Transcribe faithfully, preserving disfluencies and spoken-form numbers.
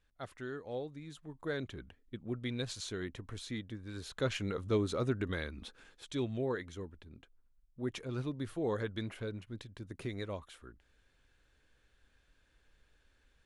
After all these were granted, it would be necessary to proceed to the discussion of those other demands, still more exorbitant, which a little before had been transmitted to the king at Oxford.